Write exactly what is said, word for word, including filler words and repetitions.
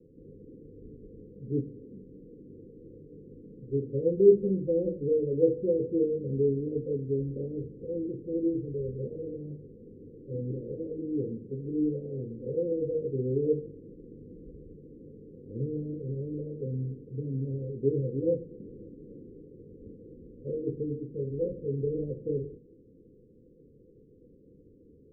The, the foundation part where Agastya came and they wrote up the entire all the stories about Ravana and Ravali and Sugriva and all that they wrote and all that, and then now they have left. All the pages have left, and thereafter